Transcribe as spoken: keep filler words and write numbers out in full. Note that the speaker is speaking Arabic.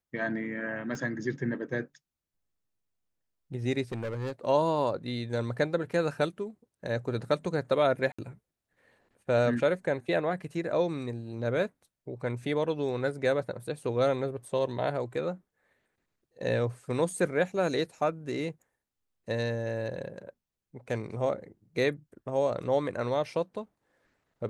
يعني آه، مثلا جزيرة النباتات. جزيرة النباتات، اه دي ده المكان ده قبل كده دخلته. آه كنت دخلته كانت تبع الرحلة. فمش مم. عارف، كان في انواع كتير قوي من النبات. وكان في برضه ناس جايبة تماسيح صغيرة الناس بتصور معاها وكده. آه وفي نص الرحلة لقيت حد ايه، آه كان هو جايب هو نوع من انواع الشطة.